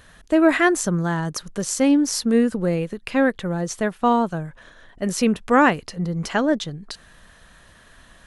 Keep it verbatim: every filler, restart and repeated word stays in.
They were handsome lads with the same smooth way that characterized their father, and seemed bright and intelligent.